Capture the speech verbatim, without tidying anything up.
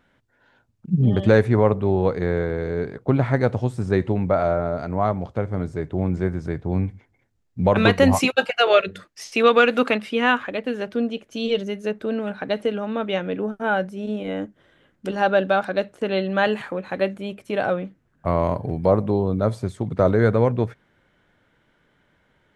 بتلاقي فيه برضو آه، كل حاجة تخص الزيتون بقى، أنواع مختلفة من الزيتون، زيت الزيتون برضو عامة البهار. سيوة كده برضو، سيوة برضو كان فيها حاجات الزيتون دي كتير، زيت زيتون والحاجات اللي هم بيعملوها دي آه، بالهبل بقى، وحاجات للملح والحاجات دي كتير قوي. اه وبرضو نفس السوق بتاع ليبيا ده برضو